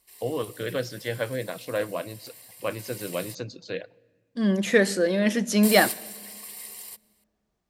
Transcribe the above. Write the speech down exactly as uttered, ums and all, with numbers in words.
偶尔隔一段时间还会拿出来玩一阵玩一阵子玩一阵子这样。嗯，确实，因为是经典。